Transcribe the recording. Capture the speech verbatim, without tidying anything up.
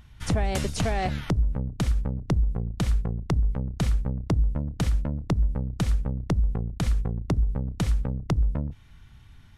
Betray, betray.